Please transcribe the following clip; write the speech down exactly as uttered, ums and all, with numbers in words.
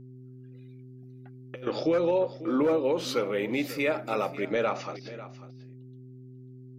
El juego luego se reinicia a la primera fase.